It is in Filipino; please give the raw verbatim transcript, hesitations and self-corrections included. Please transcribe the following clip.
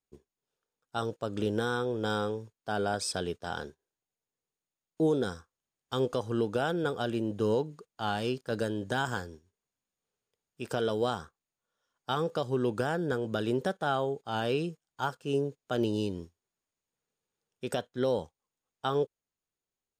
ang paglinang ng talasalitaan. Una, ang kahulugan ng alindog ay kagandahan. Ikalawa, ang kahulugan ng balintataw ay aking paningin. Ikatlo, ang